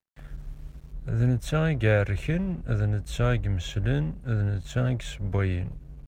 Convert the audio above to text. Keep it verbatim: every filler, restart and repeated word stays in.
D netta i iɛerken, d netta i imeslen, d netta i yessewwayen.